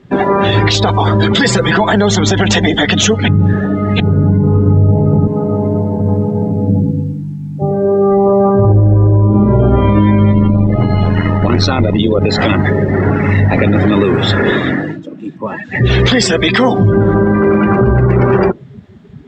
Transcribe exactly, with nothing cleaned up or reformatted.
Stop. Please let me go. I know some will take me back and shoot me. One sound out of you at this camp. I got nothing to lose. So keep quiet. Please let me go.